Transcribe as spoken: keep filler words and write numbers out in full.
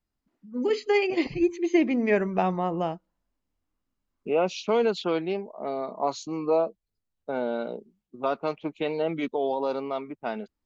Buluşla ilgili hiçbir şey bilmiyorum ben valla. Ya şöyle söyleyeyim, e, aslında e, zaten Türkiye'nin en büyük ovalarından bir tanesi.